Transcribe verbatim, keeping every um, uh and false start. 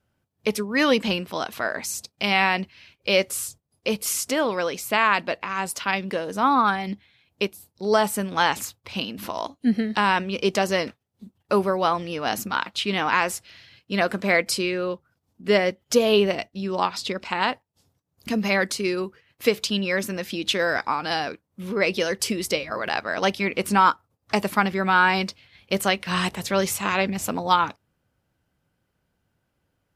it's really painful at first. And it's it's still really sad, but as time goes on, it's less and less painful. Mm-hmm. Um, it doesn't overwhelm you as much, you know, as, you know, compared to the day that you lost your pet compared to fifteen years in the future on a regular Tuesday or whatever. Like, you're, it's not at the front of your mind. It's like, God, that's really sad. I miss them a lot.